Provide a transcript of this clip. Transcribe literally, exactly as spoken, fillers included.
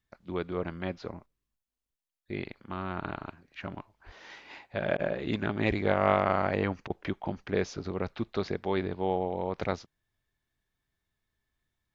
due, due ore e mezzo, sì, ma diciamo eh, in America è un po' più complesso, soprattutto se poi devo trasmettere.